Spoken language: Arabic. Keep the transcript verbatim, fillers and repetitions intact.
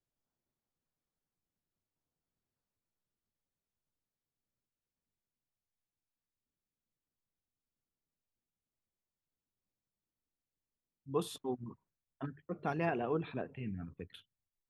بص هو انا اتفرجت عليها على اول حلقتين على فكره.